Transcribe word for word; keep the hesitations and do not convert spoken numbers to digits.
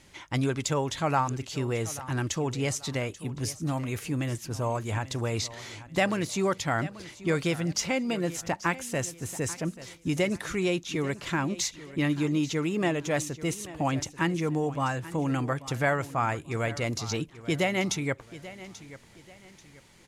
and you'll be told how long the queue is. And I'm told yesterday it was normally a few minutes was all you had to wait. Then when it's your turn, you're given ten minutes to access the system. You then create your account. You know, you'll need your email address at this point and your mobile phone number to verify your identity. You then enter your